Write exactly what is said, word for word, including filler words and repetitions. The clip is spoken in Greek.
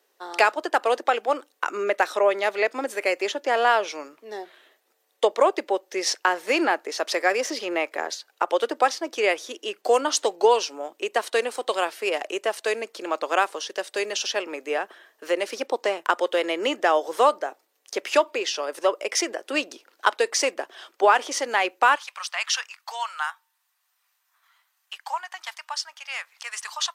Α. Κάποτε τα πρότυπα λοιπόν με τα χρόνια βλέπουμε με τις δεκαετίες ότι αλλάζουν. Ναι. Το πρότυπο της αδύνατης αψεγάδιας της γυναίκας, από τότε που άρχισε να κυριαρχεί η εικόνα στον κόσμο, είτε αυτό είναι φωτογραφία, είτε αυτό είναι κινηματογράφος, είτε αυτό είναι social media, δεν έφυγε ποτέ. Από το ενενήντα, ογδόντα και πιο πίσω, εξήντα, του Ίγκη, από το εξήντα, που άρχισε να υπάρχει προς τα έξω εικόνα, η εικόνα ήταν και αυτή που άρχισε να κυριεύει. Και δυστυχώς